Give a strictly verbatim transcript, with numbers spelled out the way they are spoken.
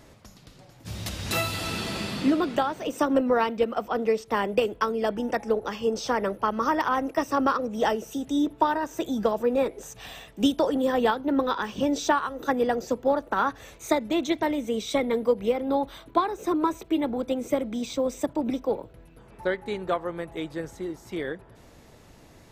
Lumagda sa isang Memorandum of Understanding ang labintatlong ahensya ng pamahalaan kasama ang D I C T para sa e-governance. Dito inihayag ng mga ahensya ang kanilang suporta sa digitalization ng gobyerno para sa mas pinabuting serbisyo sa publiko. thirteen government agencies here